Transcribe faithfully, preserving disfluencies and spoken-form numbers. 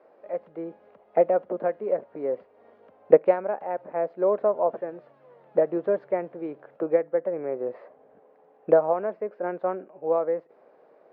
H D at up to thirty F P S. The camera app has loads of options that users can tweak to get better images. The Honor six runs on Huawei's